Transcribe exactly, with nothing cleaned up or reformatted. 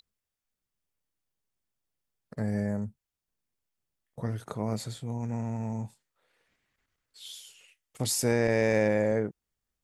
Eh, qualcosa sono... Forse